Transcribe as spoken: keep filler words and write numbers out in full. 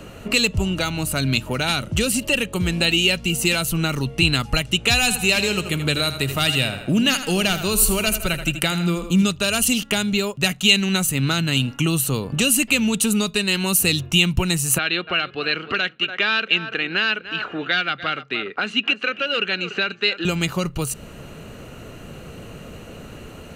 que le pongamos al mejorar. Yo sí te recomendaría te hicieras una rutina, practicaras diario lo que en verdad te falla, una hora, dos horas practicando y notarás el cambio de aquí en una semana incluso. Yo sé que muchos no tenemos el tiempo necesario para poder practicar, entrenar y jugar aparte, así que trata de organizarte lo mejor posible.